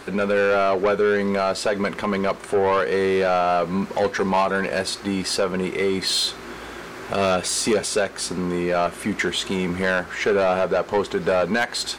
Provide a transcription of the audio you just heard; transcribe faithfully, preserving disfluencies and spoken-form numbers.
Another uh, weathering uh, segment coming up for a uh, ultra modern S D seventy Ace uh, C S X in the uh, future scheme here. Should uh, have that posted uh, next.